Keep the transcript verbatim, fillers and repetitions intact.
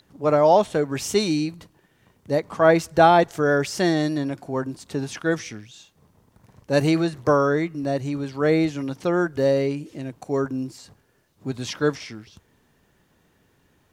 what I also received, that Christ died for our sin in accordance to the Scriptures, that He was buried, and that He was raised on the third day in accordance with the Scriptures.